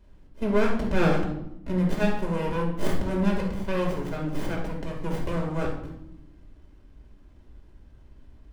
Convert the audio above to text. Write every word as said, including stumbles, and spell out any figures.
He worked about and ejaculated splenetic phrases on the subject of his ill luck.